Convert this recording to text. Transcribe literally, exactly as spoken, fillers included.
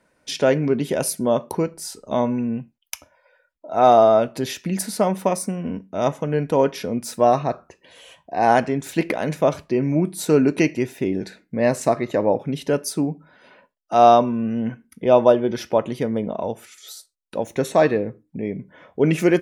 Steigen würde ich erstmal kurz ähm, äh, das Spiel zusammenfassen äh, von den Deutschen. Und zwar hat äh, den Flick einfach den Mut zur Lücke gefehlt. Mehr sage ich aber auch nicht dazu. Ähm, ja, weil wir das sportliche Menge auf, auf der Seite nehmen. Und ich würde